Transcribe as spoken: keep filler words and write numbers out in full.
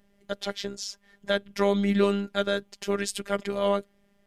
attractions that draw millions other tourists to come to our